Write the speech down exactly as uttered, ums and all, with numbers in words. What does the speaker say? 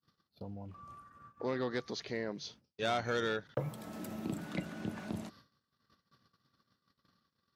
Someone. I wanna go get those cams. Yeah, I heard her.